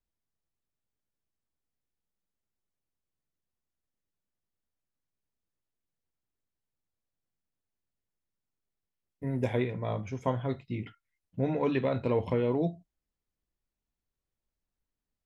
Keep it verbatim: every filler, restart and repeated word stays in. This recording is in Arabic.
مم، دي حقيقة، ما بشوف عنها حاجات كتير. المهم قول لي بقى، انت لو خيروك